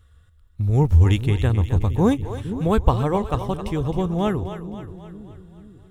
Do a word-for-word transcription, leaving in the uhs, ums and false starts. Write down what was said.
মোৰ ভৰিকেইটা নকঁপাকৈ মই পাহাৰৰ কাষত থিয় হ'ব নোৱাৰো।